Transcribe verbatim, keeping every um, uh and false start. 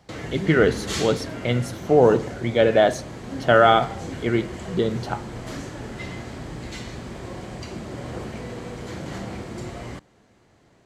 Epirus was henceforth regarded as terra irredenta.